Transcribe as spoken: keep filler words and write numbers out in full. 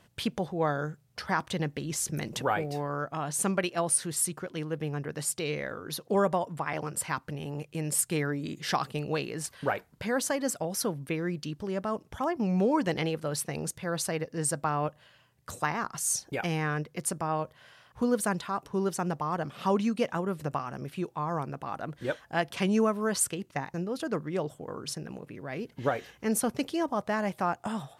people who are trapped in a basement, right. or uh, somebody else who's secretly living under the stairs, or about violence happening in scary, shocking ways. Right. Parasite is also very deeply about, probably more than any of those things, Parasite is about class. Yeah. And it's about who lives on top, who lives on the bottom. How do you get out of the bottom if you are on the bottom? Yep. Uh, can you ever escape that? And those are the real horrors in the movie, right? Right. And so thinking about that, I thought, oh,